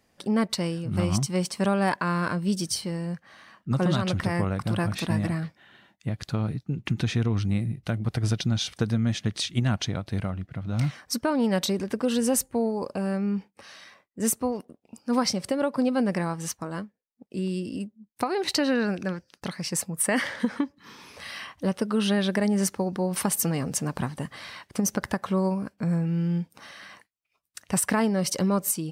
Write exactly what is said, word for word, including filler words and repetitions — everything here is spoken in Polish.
inaczej wejść, no. wejść w rolę, a, a widzieć no koleżankę, to polega, która, która gra. Jak, jak to, czym to się różni? Tak, bo tak zaczynasz wtedy myśleć inaczej o tej roli, prawda? Zupełnie inaczej, dlatego że zespół, um, zespół, no właśnie, w tym roku nie będę grała w zespole i, i powiem szczerze, że nawet trochę się smucę. Dlatego, że, że granie zespołu było fascynujące, naprawdę. W tym spektaklu um, ta skrajność emocji,